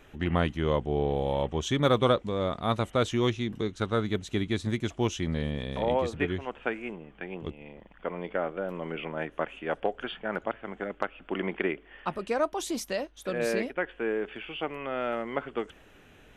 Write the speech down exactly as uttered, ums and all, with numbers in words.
το κλιμάκιο από, από σήμερα. Τώρα, αν θα φτάσει ή όχι, εξαρτάται και από τις καιρικές συνθήκες. Πώς είναι εκεί στην περιοχή? Ότι θα γίνει, θα γίνει ότι... κανονικά. Δεν νομίζω να υπάρχει απόκριση και αν υπάρχει θα υπάρχει πολύ μικρή. Από καιρό πώς είστε στο νησί? Ε, κοιτάξτε, φυσούσαν μέχρι το